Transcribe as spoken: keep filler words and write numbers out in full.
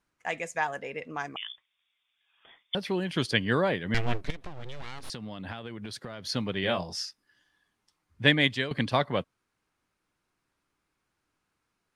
I guess, validate it in my mind. That's really interesting. You're right. I mean, when people, when you ask someone how they would describe somebody else, they may joke and talk about